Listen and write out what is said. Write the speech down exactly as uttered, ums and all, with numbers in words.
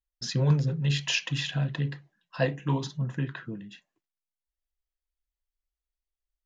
Sanktionen sind nicht stichhaltig, haltlos und willkürlich.